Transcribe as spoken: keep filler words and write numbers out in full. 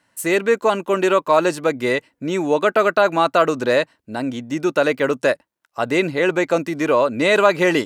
ಸೇರ್ಬೇಕು ಅನ್ಕೊಂಡಿರೋ college ಬಗ್ಗೆ ನೀವ್ ಒಗಟೊಗಟಾಗ್ ಮಾತಾಡುದ್ರೆ ನಂಗ್ ಇದ್ದಿದ್ದೂ ತಲೆ ಕೆಡುತ್ತೆ. ಅದೇನ್ ಹೇಳ್ಬೇಕಂತಿದೀರೋ ನೇರ್ವಾಗ್ ಹೇಳಿ.